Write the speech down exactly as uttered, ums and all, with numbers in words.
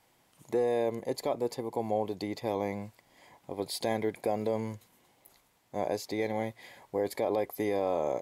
The, it's got the typical molded detailing of a standard Gundam uh, S D anyway, where it's got like the uh,